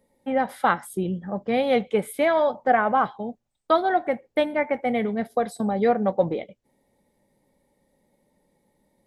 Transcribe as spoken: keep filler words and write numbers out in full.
vida fácil, ¿ok? El que sea trabajo, todo lo que tenga que tener un esfuerzo mayor no conviene.